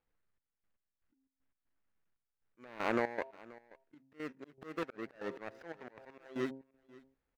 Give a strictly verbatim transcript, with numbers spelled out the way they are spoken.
まあ、あの、あの、一定、一定程度理解できます。そもそもそんな